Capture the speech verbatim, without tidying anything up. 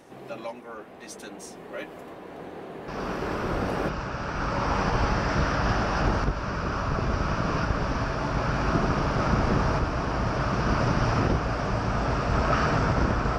the longer distance, right?